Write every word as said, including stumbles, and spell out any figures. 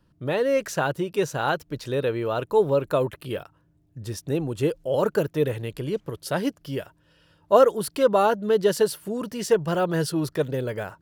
मैंने एक साथी के साथ पिछले रविवार को वर्कआउट किया जिसने मुझे और करते रहने के लिए प्रोत्साहित किया और उसके बाद मैं जैसे स्फूर्ति से भरा महसूस करने लगा।